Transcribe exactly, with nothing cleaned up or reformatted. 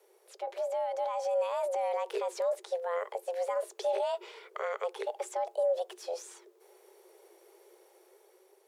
un petit peu plus de, de la genèse, de la création, ce qui va vous inspirer à, à créer Sol Invictus.